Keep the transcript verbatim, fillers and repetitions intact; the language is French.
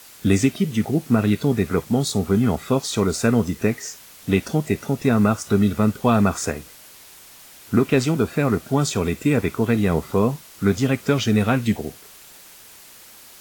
Les équipes du groupe Marieton Développement sont venues en force sur le salon d'Itex, les trente et trente et un mars deux mille vingt-trois à Marseille. L'occasion de faire le point sur l'été avec Aurélien Aufort, le directeur général du groupe.